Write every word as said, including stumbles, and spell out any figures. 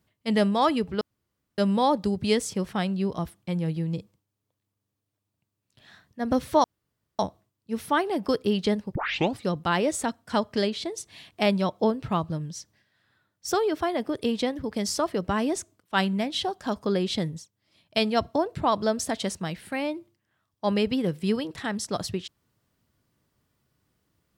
And the more you blow, the more dubious he'll find you of and your unit. Number four, you find a good agent who can solve your buyer's calculations and your own problems. So you find a good agent who can solve your buyer's financial calculations and your own problems, such as my friend, or maybe the viewing time slots, which